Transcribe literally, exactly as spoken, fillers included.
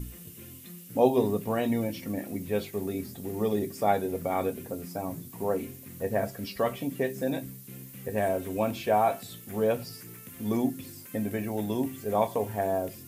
Mogul is a brand new instrument we just released. We're really excited about it because it sounds great. It has construction kits in it. It has one-shots, riffs, loops, individual loops. It also has